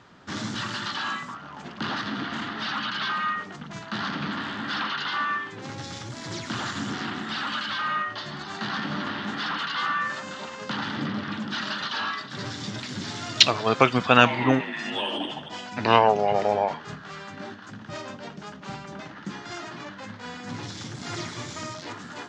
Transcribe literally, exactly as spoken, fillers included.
Ah, faudrait pas que je me prenne un boulon.